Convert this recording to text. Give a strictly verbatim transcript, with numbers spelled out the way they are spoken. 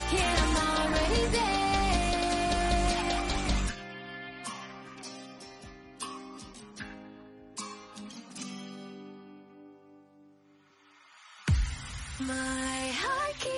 My heart keeps